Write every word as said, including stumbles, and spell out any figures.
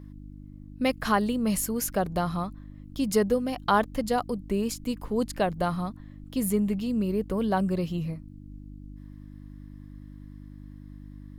ਮੈਂ ਖਾਲੀ ਮਹਿਸੂਸ ਕਰਦਾ ਹਾਂ ਕਿ ਜਦੋਂ ਮੈਂ ਅਰਥ ਜਾਂ ਉਦੇਸ਼ ਦੀ ਖੋਜ ਕਰਦਾ ਹਾਂ ਕਿ ਜ਼ਿੰਦਗੀ ਮੇਰੇ ਤੋਂ ਲੰਘ ਰਹੀ ਹੈ।